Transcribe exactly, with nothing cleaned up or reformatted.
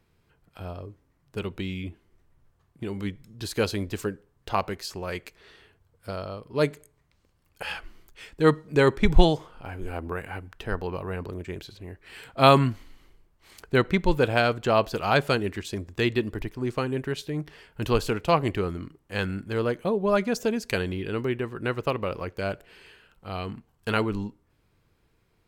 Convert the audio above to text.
uh, that'll be, you know, we'll be discussing different topics like, uh, like there are, there are people, I, I'm, I'm terrible about rambling when James isn't here. Um, there are people that have jobs that I find interesting that they didn't particularly find interesting until I started talking to them. And they're like, oh, well, I guess that is kind of neat. And nobody never, never thought about it like that. Um, and I would,